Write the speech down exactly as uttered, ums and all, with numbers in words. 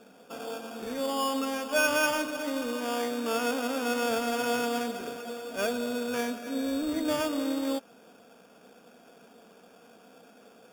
إرم ذات العماد التي